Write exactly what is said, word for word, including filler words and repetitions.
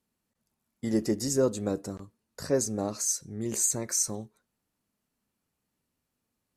Il était dix heures du matin, treize mars mille cinq cent